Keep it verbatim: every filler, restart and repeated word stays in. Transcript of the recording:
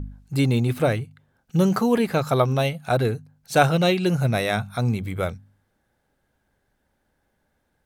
दिनैनिफ्राय, नोंखौ रैखा खालामनाय आरो जाहोनाय-लोंहोनाया आंनि बिबान।